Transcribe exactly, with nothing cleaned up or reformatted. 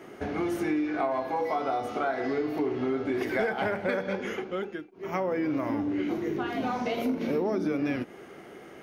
No see our forefathers try going for no day. Okay. How are you now? Fine. Hey, what's your name?